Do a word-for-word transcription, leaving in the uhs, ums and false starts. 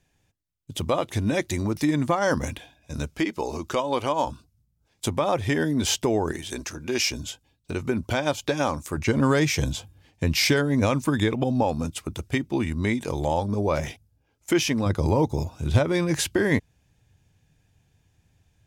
It's about connecting with the environment and the people who call it home. It's about hearing the stories and traditions that have been passed down for generations and sharing unforgettable moments with the people you meet along the way. Fishing like a local is having an experience